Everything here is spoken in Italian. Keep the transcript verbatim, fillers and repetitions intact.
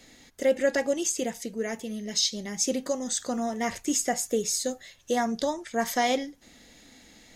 Tra i protagonisti raffigurati nella scena si riconoscono l'artista stesso e Anton Raphael